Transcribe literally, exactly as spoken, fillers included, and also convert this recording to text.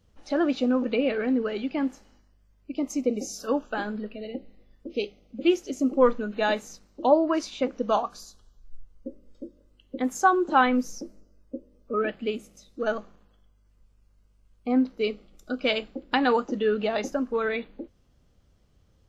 television over there anyway. You can't you can't sit in this sofa and look at it. Okay, this is important, guys. Always check the box. And sometimes, or at least, well, empty. Okay, I know what to do, guys, don't worry.